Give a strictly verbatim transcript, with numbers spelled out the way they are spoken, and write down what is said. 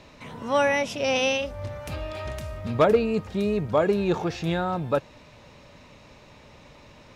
बड़ी ईद की बड़ी खुशियां।